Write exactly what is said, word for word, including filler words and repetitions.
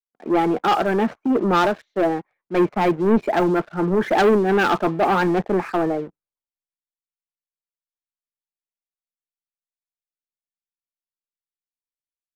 يعني أقرا نفسي ما اعرفش ما يساعدنيش أو ما افهمهوش أوي إن أنا أطبّقه على الناس اللي حواليّا؟